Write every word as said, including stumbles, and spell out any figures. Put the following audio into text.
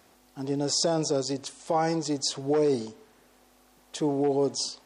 And in a sense, as it finds its way towards